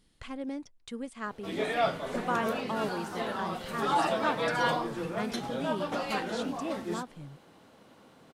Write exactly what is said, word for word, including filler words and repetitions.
pediment to his happiness, provided always that Anne passed her love to him, and he believed that she did love him.